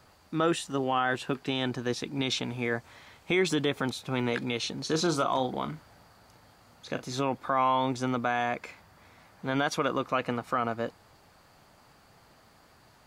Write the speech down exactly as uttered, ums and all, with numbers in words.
most of the wires hooked into this ignition here. Here's the difference between the ignitions. This is the old one. It's got these little prongs in the back, and then that's what it looked like in the front of it.